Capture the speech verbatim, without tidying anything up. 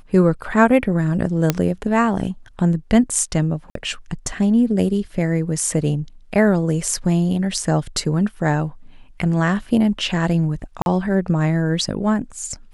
who were crowded around a lily of the valley, on the bent stem of which a tiny lady fairy was sitting, airily swaying herself to and fro, and laughing and chatting with all her admirers at once.